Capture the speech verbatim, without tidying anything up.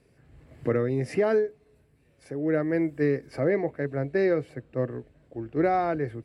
provincial. Seguramente sabemos que hay planteos, sector culturales,